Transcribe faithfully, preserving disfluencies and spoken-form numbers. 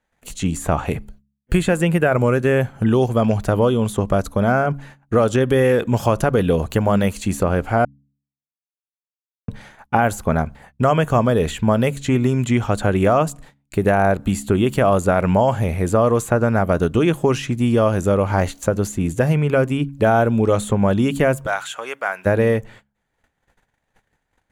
جی صاحب. پیش از اینکه در مورد لوح و محتوای اون صحبت کنم، راجع به مخاطب لوح که مانکچی صاحب هست عرض کنم. نام کاملش مانکچی لیمجی هاتاریاست که در بیست و یک آذر ماه هزار و صد و نود و دو خورشیدی یا هزار و هشتصد و سیزده میلادی در مورا سومالی، یکی از بخش‌های بندر